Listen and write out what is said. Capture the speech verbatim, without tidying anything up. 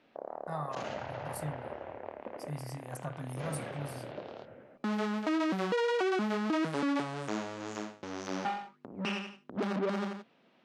No, imposible. Sí, sí, sí, hasta peligroso incluso.